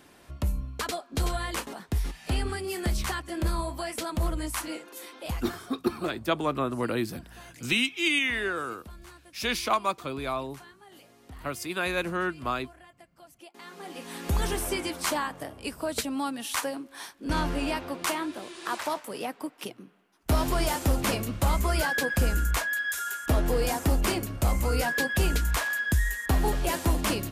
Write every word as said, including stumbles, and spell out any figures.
Або Дуа Ліпа. І мені начхати на увесь гламурний світ. Double underline the word Eisen. The ear. Shishama Koilial. Harsina, I had heard my. Ми ж всі дівчата і хочемо між тим. Ноги як у Кендл, а попу як у Кім. Попу як у Кім, попу як у Кім. Попу як у Кім, попу як у Кім. Попу як у Кім.